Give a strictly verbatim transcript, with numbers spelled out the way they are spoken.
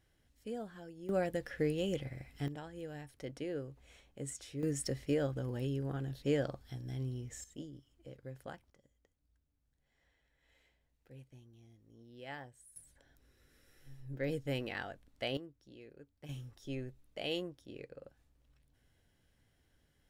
Feel how you are the creator, and all you have to do is choose to feel the way you want to feel, and then you see it reflected. Breathing in, yes. Breathing out, thank you, thank you, thank you.